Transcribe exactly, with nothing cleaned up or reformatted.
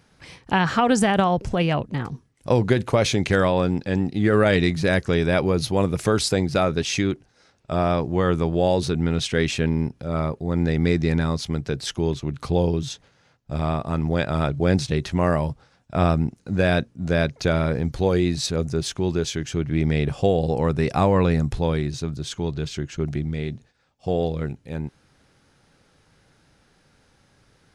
Uh, how does that all play out now? Oh, good question, Carol. And and you're right, exactly. That was one of the first things out of the chute uh, where the Walz administration, uh, when they made the announcement that schools would close uh, on uh, Wednesday, tomorrow, um, that that uh, employees of the school districts would be made whole, or the hourly employees of the school districts would be made whole, or, and